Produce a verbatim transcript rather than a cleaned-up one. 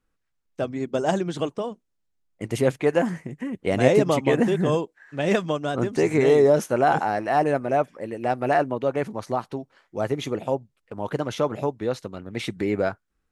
طب يبقى الاهلي مش غلطان. انت شايف كده؟ يعني ما هي هي ما تمشي كده. منطقه اهو، ما هي ما ما هتمشي منطقي ايه ازاي؟ يا اسطى؟ لا الاهلي لما لقى لما لقى الموضوع جاي في مصلحته وهتمشي بالحب، ما هو كده مشاه بالحب يا اسطى، ما ما مشي بايه بقى؟